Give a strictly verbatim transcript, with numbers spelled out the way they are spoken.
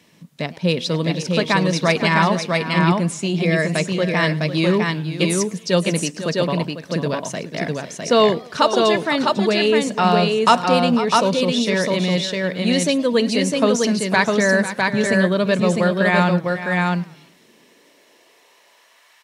that page. So let me just click on this right now. Right now, you can see here if I click on view, it's still going to be clickable to the website there. So a couple different ways of updating your social share image, using the LinkedIn Post Inspector, using a little bit of a workaround.